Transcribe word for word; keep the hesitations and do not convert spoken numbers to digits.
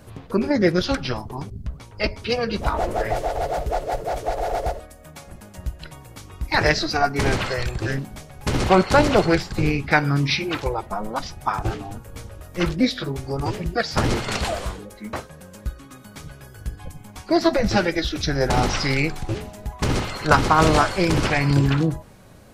Come vedete questo gioco è pieno di tappe e adesso sarà divertente. Colpendo questi cannoncini con la palla sparano e distruggono il bersaglio più avanti. Cosa pensate che succederà se la palla entra in un loop